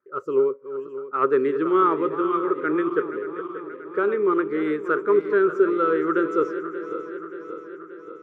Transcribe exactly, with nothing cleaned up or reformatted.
అసలు అది నిజమా అబద్ధమా కూడా ఖండించట్లేదు. కానీ మనకి సర్కమ్స్టాన్షియల్ ఎవిడెన్సెస్